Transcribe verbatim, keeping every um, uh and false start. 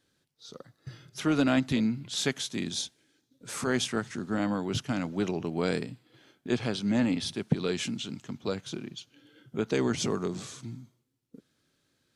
sorry, through the nineteen sixties, phrase structure grammar was kind of whittled away. It has many stipulations and complexities, but they were sort of